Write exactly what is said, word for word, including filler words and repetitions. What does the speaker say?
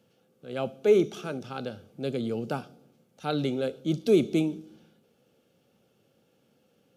要背叛他的那个犹大，他领了一队兵